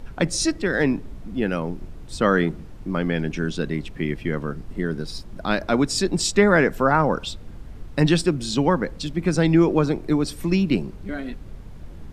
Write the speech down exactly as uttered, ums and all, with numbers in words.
I'd sit there and, you know, sorry, my managers at H P, if you ever hear this, I, I would sit and stare at it for hours and just absorb it, just because I knew it wasn't, it was fleeting. Right.